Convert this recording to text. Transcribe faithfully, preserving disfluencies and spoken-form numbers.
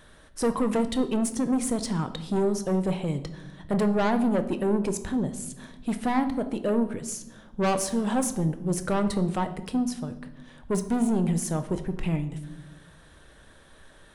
So Corvetto instantly set out, heels over head, and arriving at the ogre's palace, he found that the ogress, whilst her husband was gone to invite the kinsfolk, was busying herself with preparing the